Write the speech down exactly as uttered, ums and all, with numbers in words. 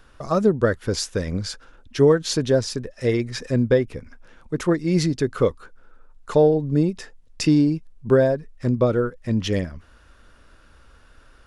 For other breakfast things, George suggested eggs and bacon, which were easy to cook, cold meat, tea, bread and butter, and jam.